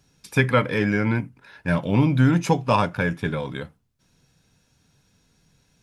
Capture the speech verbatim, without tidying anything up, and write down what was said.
Tekrar evlenin, yani onun düğünü çok daha kaliteli oluyor.